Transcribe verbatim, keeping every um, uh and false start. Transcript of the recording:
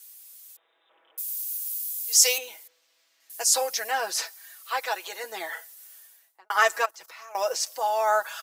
You see, that soldier knows I got to get in there. And I've got to paddle as far